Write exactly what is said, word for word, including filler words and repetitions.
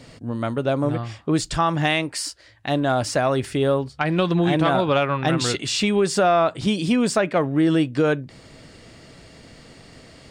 remember that movie? No. It was Tom Hanks and uh, Sally Field. I know the movie and, you're talking uh, about, but I don't remember. And she, she was, uh, he he was like a really good